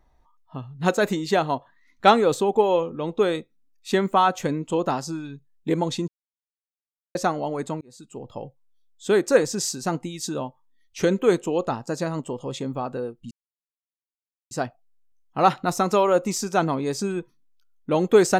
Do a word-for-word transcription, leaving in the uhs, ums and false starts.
好，那再提一下哈，刚刚有说过龙队先发全左打是联盟新，加上王维忠也是左投，所以这也是史上第一次哦，全队左打再加上左投先发的比赛。好了，那上周的第四战哦，也是龙队三